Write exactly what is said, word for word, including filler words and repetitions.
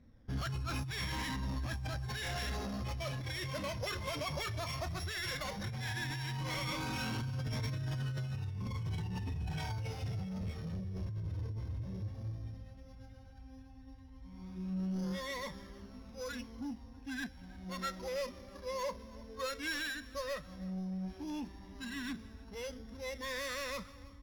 Apritela, porta, la porta, stasera, oh, voi tutti come contro venite, tutti contro me.